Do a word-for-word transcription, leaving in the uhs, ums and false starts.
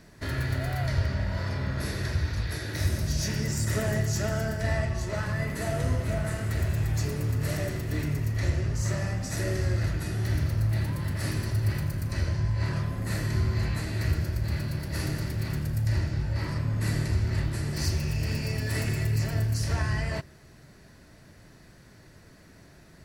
She spreads her legs wide open to everything sexy.